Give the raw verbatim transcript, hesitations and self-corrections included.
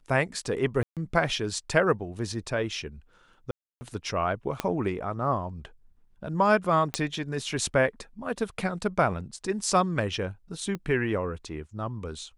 Thanks to Ibrahim Pasha's terrible visitation, the men of the tribe were wholly unarmed, and my advantage in this respect might have counterbalanced in some measure the superiority of numbers.